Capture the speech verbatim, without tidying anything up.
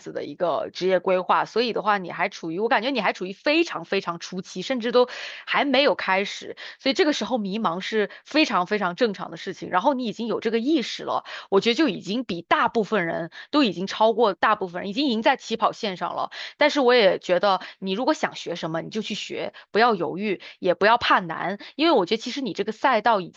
子的一个职业规划，所以的话你还处于，我感觉你还处于非常非常初期，甚至都还没有开始，所以这个时候迷茫是非常非常正常的事情。然后你已经有这个意识了，我觉得就已经比大部分人都已经超过大部分人，已经赢在起跑线上了。但是我也觉得你如果想学什么你就去学，不要犹豫，也不要怕难，因为我觉得其实你这个赛道已